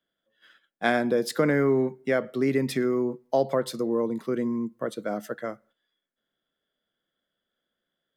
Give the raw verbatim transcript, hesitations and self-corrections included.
And it's going to, yeah, bleed into all parts of the world, including parts of Africa.